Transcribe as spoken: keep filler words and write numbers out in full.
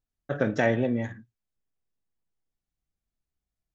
ก็สนใจเรื่องเนี้ย